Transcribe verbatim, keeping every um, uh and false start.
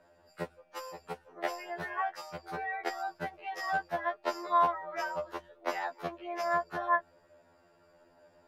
Relax, we're not thinking about tomorrow. We're thinking about